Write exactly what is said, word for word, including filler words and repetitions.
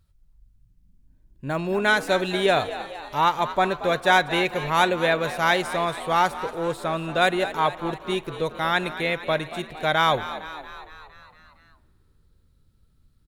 नमूनासभ लिअ आ अपन त्वचा देखभाल व्यवसायसँ स्वास्थ्य ओ सौन्दर्य आपूर्तिक दोकानकेँ परिचित कराउ।